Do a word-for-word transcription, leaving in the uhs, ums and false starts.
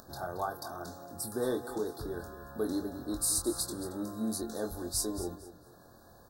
entire lifetime. It's very quick here, but it, it sticks to you and you use it every single